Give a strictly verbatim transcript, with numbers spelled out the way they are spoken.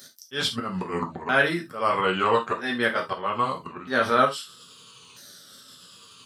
És membre honorari de la Reial Acadèmia Catalana de Belles Arts.